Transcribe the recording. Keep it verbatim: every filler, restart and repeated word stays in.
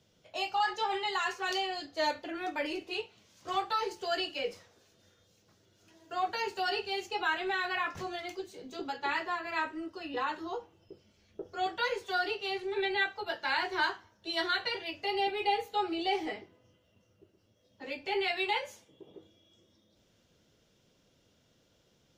एक और जो हमने लास्ट वाले चैप्टर में पढ़ी थी, प्रोटोहिस्टोरिक एज। प्रोटोहिस्टोरिक एज के बारे में अगर आपको मैंने कुछ जो बताया था, अगर आपको याद हो, प्रोटोहिस्टोरिक एज में मैंने आपको बताया था कि यहाँ पे रिटन एविडेंस तो मिले हैं, रिटन एविडेंस